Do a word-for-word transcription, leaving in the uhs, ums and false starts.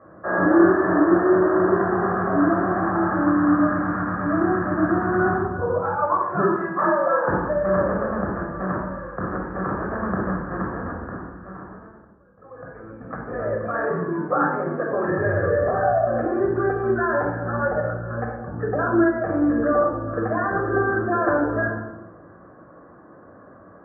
I'm ready to go, but that was